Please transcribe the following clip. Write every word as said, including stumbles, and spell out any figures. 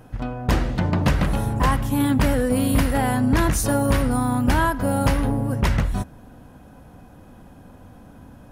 I can't believe that not so long ago